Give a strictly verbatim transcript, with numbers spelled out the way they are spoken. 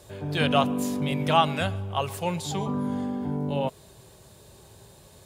døde at min granne, Alfonso, og